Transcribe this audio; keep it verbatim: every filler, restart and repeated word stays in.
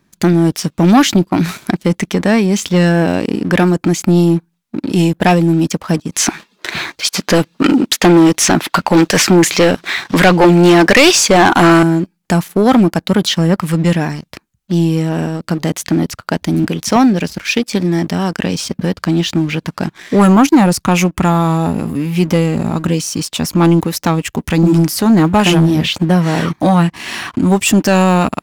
становится помощником, опять-таки, да, если грамотно с ней и правильно уметь обходиться. То есть это становится в каком-то смысле врагом не агрессия, а та форма, которую человек выбирает. И когда это становится какая-то аннигиляционная, разрушительная, да, агрессия, то это, конечно, уже такая... Ой, можно я расскажу про виды агрессии сейчас? Маленькую вставочку про аннигиляционную, обожаю. Конечно, давай. Ой, в общем-то,